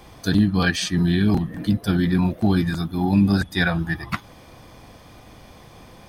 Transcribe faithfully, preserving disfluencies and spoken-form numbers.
Abamotari bashimiwe ubwitabire mu kubahiriza gahunda z'iterambere.